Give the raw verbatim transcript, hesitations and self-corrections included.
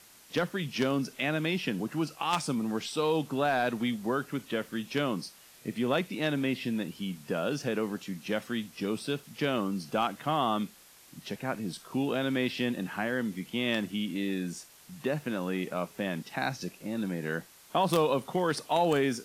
Jeffrey Jones Animation, which was awesome, and we're so glad we worked with Jeffrey Jones. If you like the animation that he does, head over to jeffrey joseph jones dot com and check out his cool animation and hire him if you can. He is definitely a fantastic animator. Also, of course, always